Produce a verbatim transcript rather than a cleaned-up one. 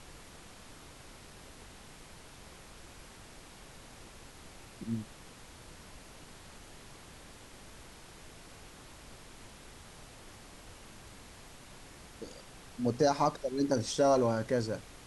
مم. متاح اكتر ان انت تشتغل وهكذا.